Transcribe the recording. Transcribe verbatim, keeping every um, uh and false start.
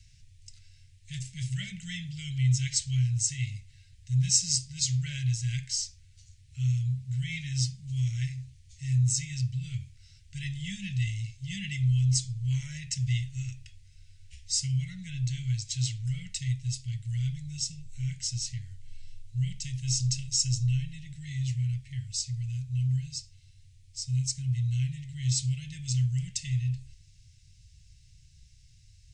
If, if red, green, blue means X, Y, and Z, then this is this red is X, um, green is Y, and Z is blue. But in Unity, Unity wants Y to be up. So what I'm going to do is just rotate this by grabbing this little axis here. Rotate this until it says ninety degrees right up here. See where that number is? So that's going to be ninety degrees. So what I did was I rotated